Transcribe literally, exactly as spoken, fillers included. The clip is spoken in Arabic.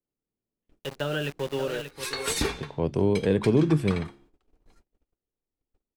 الدولة الإكوادور يا اسطى. الاكوادور، الاكوادور دي فين؟